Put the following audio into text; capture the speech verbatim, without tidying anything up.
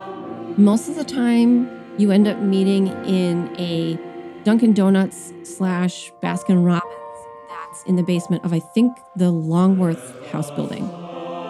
Most of the time, you end up meeting in a Dunkin' Donuts slash Baskin Robbins that's in the basement of, I think, the Longworth House building.